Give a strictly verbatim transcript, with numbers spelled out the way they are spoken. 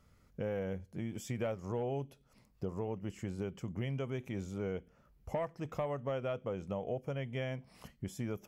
Uh, you see that road, the road which is uh, to Grindavik is uh, partly covered by that, but is now open again. You see the